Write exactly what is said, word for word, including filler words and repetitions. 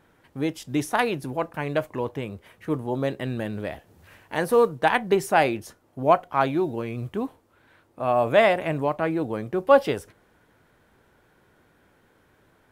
which decides what kind of clothing should women and men wear. And so, that decides what are you going to uh, wear and what are you going to purchase.